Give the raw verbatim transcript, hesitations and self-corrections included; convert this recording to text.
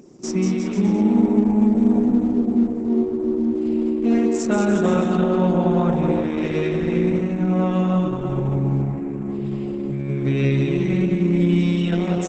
et Salvatore veniat